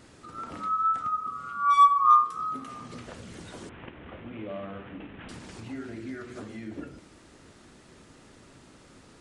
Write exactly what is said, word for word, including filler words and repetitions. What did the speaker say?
We are here to hear from you.